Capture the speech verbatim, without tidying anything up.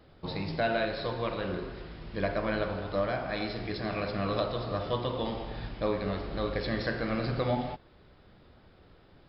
Se instala el software del, de la cámara en la computadora, ahí se empiezan a relacionar los datos, la foto con la ubicación, la ubicación exacta donde se tomó.